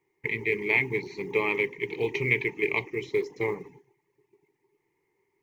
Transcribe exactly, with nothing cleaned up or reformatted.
In Indian language as a dialect, it alternatively occurs as term.